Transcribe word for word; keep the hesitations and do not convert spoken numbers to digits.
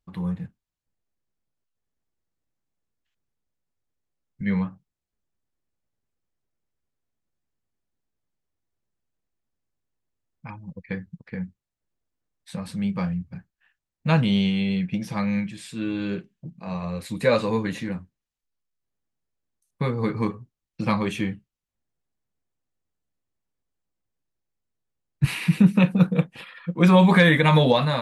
多一点，没有吗？啊，OK OK，是啊，是明白明白。那你平常就是呃暑假的时候会回去了？会会会，时常回去。为什么不可以跟他们玩呢？